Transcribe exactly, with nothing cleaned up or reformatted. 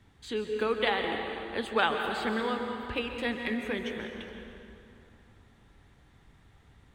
sued GoDaddy as well for similar patent infringement.